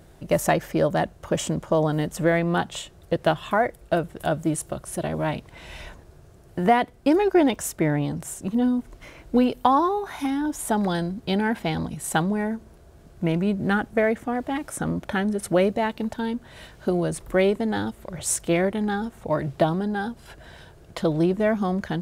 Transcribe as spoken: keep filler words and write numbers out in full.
I guess I feel that push and pull, and it's very much at the heart of, of these books that I write. That immigrant experience, you know, we all have someone in our family, somewhere, maybe not very far back, sometimes it's way back in time, who was brave enough or scared enough or dumb enough to leave their home country